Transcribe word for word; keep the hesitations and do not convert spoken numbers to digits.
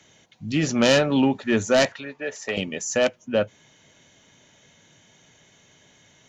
These men looked exactly the same, except that